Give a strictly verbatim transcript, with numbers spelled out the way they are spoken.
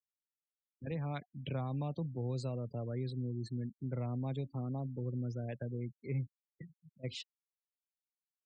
अरे हाँ, ड्रामा तो बहुत ज्यादा था भाई इस मूवीज में। ड्रामा जो था ना, बहुत मजा आया था देख के। एक्शन।